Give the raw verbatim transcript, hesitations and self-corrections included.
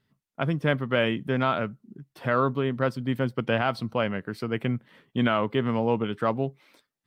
I think Tampa Bay, they're not a terribly impressive defense, but they have some playmakers, so they can, you know, give him a little bit of trouble.